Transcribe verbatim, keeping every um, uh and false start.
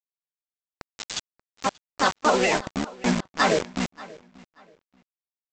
ある。